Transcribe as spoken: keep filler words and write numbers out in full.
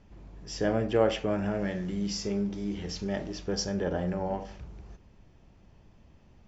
Samuel George Bonham and Lee Seng Gee has Met This Person that I know of